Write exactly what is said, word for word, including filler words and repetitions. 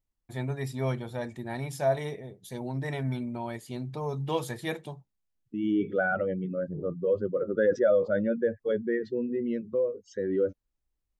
dieciocho, o sea, el Titanic sale, eh, se hunde en el mil novecientos doce, ¿cierto? Sí, claro, en mil novecientos doce, por eso te decía, dos años después de su hundimiento se dio.